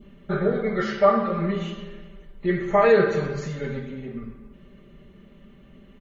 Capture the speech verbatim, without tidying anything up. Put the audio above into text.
Bogen gespannt und mich dem Pfeil zum Ziel gegeben.